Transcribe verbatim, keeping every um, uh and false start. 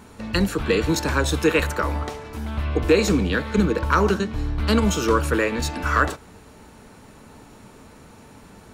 en verplegingstehuizen terechtkomen. Op deze manier kunnen we de ouderen en onze zorgverleners een hart